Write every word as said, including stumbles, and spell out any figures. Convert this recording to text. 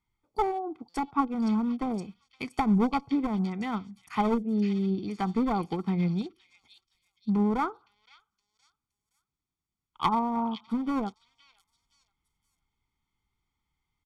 조금 복잡하기는 한데 일단 뭐가 필요하냐면 갈비 일단 필요하고 당연히 무랑 아 근데 약